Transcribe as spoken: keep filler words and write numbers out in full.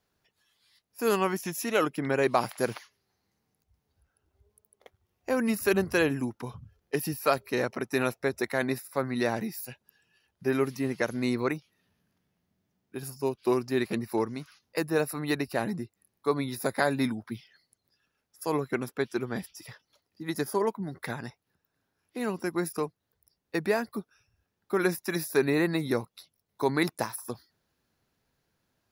Se non avessi il cereal lo chiamerei Butter. È un insolente del lupo, e si sa che appartiene alla specie Canis familiaris, dell'ordine carnivori, del sottoordine caniformi e della famiglia dei canidi, come gli sacalli lupi. Solo che è una specie domestica, si dice solo come un cane. Inoltre questo è bianco con le strisce nere negli occhi, come il tasso.